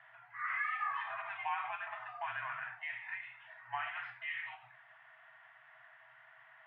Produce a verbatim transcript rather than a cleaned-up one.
पाँच वाले में सिर्फ आने वाला है ए थ्री माइनस ए टू